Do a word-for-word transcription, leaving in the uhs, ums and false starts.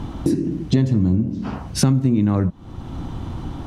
Gentlemen, something in our